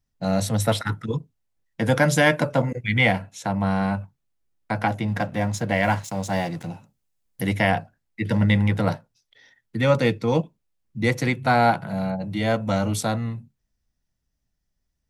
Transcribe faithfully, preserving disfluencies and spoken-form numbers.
eh, semester satu. Itu kan saya ketemu ini ya sama kakak tingkat yang sedaerah sama saya gitu loh. Jadi kayak ditemenin gitu lah. Jadi waktu itu dia cerita eh, dia barusan